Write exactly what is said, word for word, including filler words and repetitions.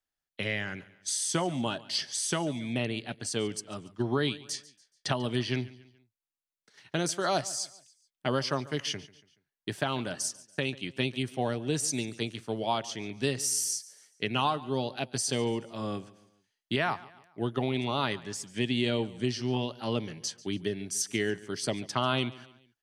and so much, so many episodes of great television. And as for us at Restaurant Fiction, you found us. Thank you. Thank you for listening. Thank you for watching this inaugural episode of, yeah, we're going live, this video visual element. We've been scared for some time.